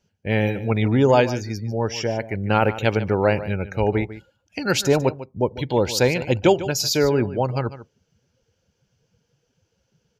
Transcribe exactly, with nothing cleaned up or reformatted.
And when he realizes he's more Shaq and not a Kevin Durant and a Kobe, I understand what, what people are saying. I don't necessarily one hundred